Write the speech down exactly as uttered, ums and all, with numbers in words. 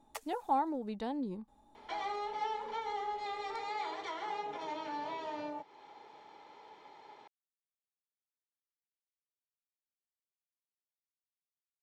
No harm will be done you.